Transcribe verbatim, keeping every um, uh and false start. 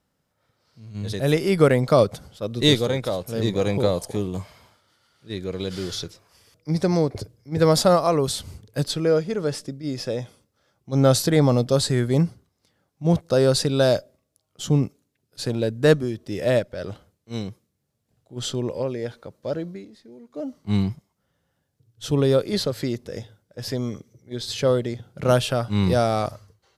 Mm. Sit... Eli Igorin kautta? Igorin kautta, Igorin kautta, kyllä. Igorille duussit. Mitä muut? Mitä mä sanon alus? Että sulla ei ole hirveästi biisejä, mutta ne on striimannut tosi hyvin. Mutta jo sille sun sille debyytti E P:llä, mm. kun sulla oli ehkä pari biisiä ulkona, mm. sulla ei ole iso fiitejä. Esim. Just Shorty, Rasha mm. ja